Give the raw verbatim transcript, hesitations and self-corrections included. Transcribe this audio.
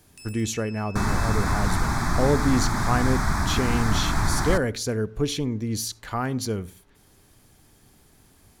produced right now than there ever has been. All of these climate change hysterics that are pushing these kinds of